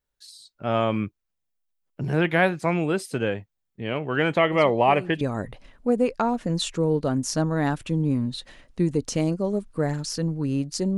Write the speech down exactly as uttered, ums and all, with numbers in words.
Um, another guy that's on the list today. You know, we're going to talk about a lot of pitch yard where they often strolled on summer afternoons through the tangle of grass and weeds and